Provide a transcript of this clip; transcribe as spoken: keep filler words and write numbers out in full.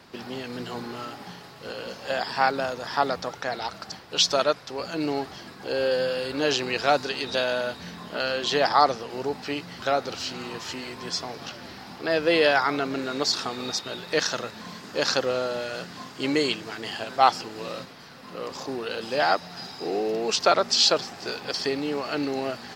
بالمئة منهم حالة حالة توقيع العقد. اشترط وأنه ينجم يغادر إذا جاء عرض أوروبي غادر في في ديسمبر. هذا عندنا من نسخة من اسمها آخر آخر إيميل معناها بعثوا أخو اللاعب، واشترط الشرط الثاني وأنه